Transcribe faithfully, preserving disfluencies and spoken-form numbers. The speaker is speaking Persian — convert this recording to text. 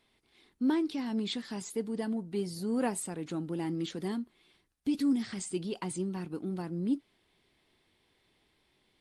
من که همیشه خسته بودم و به زور از سر جام بلند می شدم، بدون خستگی از این ور به اون ور می